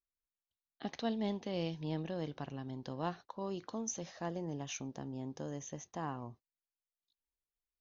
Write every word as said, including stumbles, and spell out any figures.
Actualmente es miembro del Parlamento Vasco y concejal en el Ayuntamiento de Sestao.